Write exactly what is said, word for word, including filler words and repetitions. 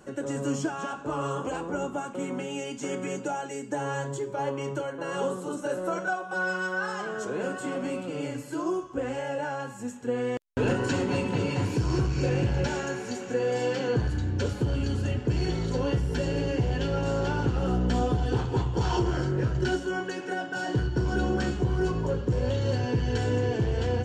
Antes do Japão, pra provar que minha individualidade vai me tornar um sucessor do mar. Eu tive que superar as estrelas. Eu tive que superar as estrelas. Meus sonhos sempre conheceram. Eu transformei trabalho duro em puro poder.